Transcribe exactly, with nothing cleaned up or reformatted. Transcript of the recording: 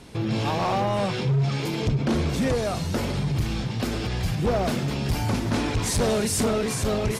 Ah, yeah, yeah. Sorry, sorry, sorry,